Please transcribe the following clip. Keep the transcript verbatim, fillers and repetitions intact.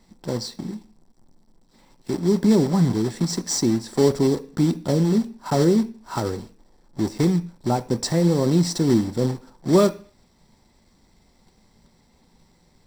does he? It will be a wonder if he succeeds, for it will be only hurry, hurry, with him like the tailor on Easter Eve, and work